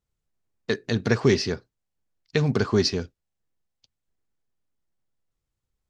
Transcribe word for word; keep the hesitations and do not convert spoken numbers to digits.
El, el prejuicio. Es un prejuicio.